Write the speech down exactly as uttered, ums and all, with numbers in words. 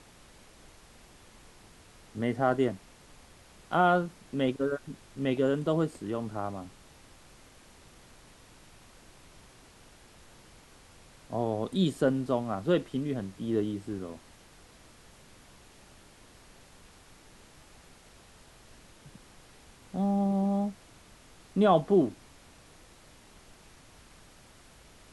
没插电啊，每个人每个人都会使用它吗？哦，一生中啊，所以频率很低的意思咯。哦，尿布。